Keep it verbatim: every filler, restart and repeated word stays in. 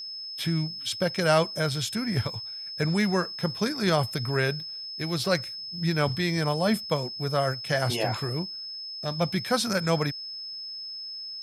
to spec it out as a studio. And we were completely off the grid. It was like, you know, being in a lifeboat with our cast yeah. and crew. Um, but because of that, nobody